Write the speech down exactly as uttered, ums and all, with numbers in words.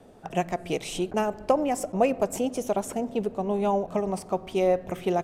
raka piersi. Natomiast moi pacjenci coraz chętniej wykonują kolonoskopię profilaktykę.